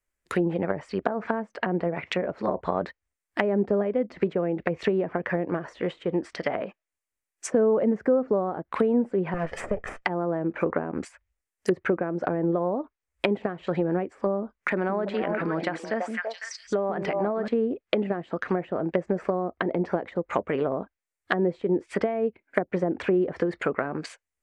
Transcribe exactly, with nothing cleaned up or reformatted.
Queen's University Belfast and Director of LawPod. I am delighted to be joined by three of our current Master's students today. So in the School of Law at Queen's, we have six L L M programmes. Those programmes are in law, international human rights law, criminology and criminal justice, law and technology, international commercial and business law, and intellectual property law. And the students today represent three of those programmes.